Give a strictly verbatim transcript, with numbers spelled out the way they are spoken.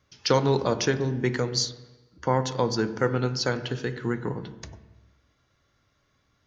Journal article becomes part of the permanent scientific record.